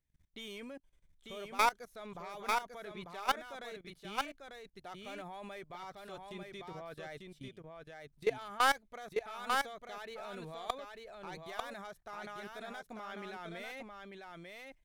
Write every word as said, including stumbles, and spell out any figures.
team छोड़बाक संभावना पर विचार करैत छी तखन हम एहि बात सँ चिंतित भऽ जाइत छी जे अहाँक प्रस्थान सँ कार्य अनुभव आ ज्ञान हस्तांतरणक मामिला में